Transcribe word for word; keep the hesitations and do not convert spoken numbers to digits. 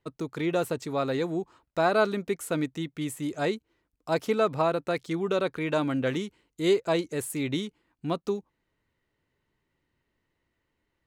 ಮತ್ತು ಕ್ರೀಡಾ ಸಚಿವಾಲಯವು ಪ್ಯಾರಾಲಿಂಪಿಕ್ಸ್ ಸಮಿತಿ ಪಿಸಿಐ, ಅಖಿಲ ಭಾರತ ಕಿವುಡರ ಕ್ರೀಡಾ ಮಂಡಳಿ ಎಐಎಸ್ಸಿಡಿ ಮತ್ತು